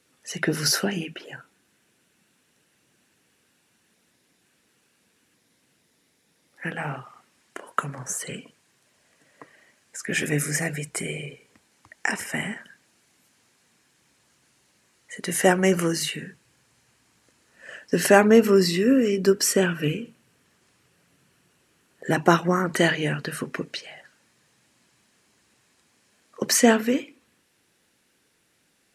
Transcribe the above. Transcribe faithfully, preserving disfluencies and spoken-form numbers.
c'est que vous soyez bien. Alors, pour commencer, ce que je vais vous inviter à faire, c'est de fermer vos yeux. De fermer vos yeux et d'observer la paroi intérieure de vos paupières. Observez